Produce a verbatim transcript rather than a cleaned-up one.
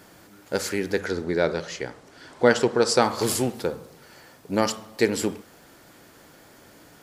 a ferir da credibilidade da região. Com esta operação resulta nós termos